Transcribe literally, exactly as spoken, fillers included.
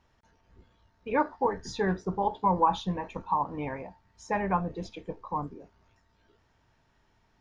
The airport serves the Baltimore-Washington metropolitan area, centered on the District of Columbia.